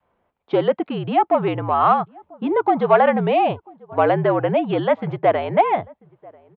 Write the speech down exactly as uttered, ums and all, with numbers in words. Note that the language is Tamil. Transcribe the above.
செல்லத்துக்கு இடியாப்பம் வேணுமா? இன்னும் கொஞ்சம் வளரணுமே. வளர்ந்த உடனே எல்லாம் செஞ்சு தரேன் என்ன?